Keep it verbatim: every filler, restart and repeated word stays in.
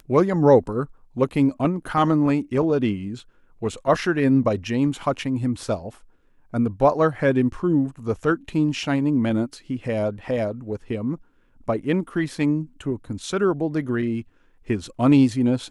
William Roper, looking uncommonly ill at ease, was ushered in by James Hutching himself, and the butler had improved the thirteen shining minutes he had had with him by increasing to a considerable degree his uneasiness